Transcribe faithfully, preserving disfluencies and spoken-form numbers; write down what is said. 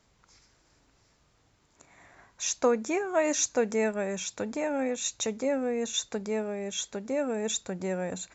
что делаешь что делаешь что делаешь че делаешь что делаешь что делаешь что делаешь